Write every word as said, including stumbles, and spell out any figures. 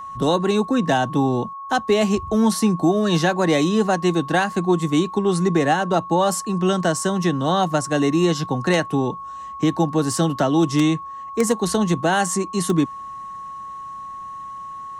Dobrem o cuidado. A P R cento e cinquenta e um em Jaguariaíva teve o tráfego de veículos liberado após implantação de novas galerias de concreto, recomposição do talude, execução de base e sub